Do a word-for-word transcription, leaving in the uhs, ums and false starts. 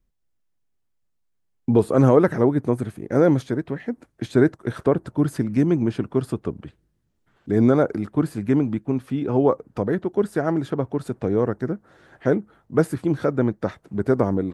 بص انا هقول لك على وجهة نظري فيه. انا لما اشتريت واحد، اشتريت اخترت كرسي الجيمنج مش الكرسي الطبي. لان انا الكرسي الجيمنج بيكون فيه، هو طبيعته كرسي عامل شبه كرسي الطياره كده، حلو، بس فيه مخده من تحت بتدعم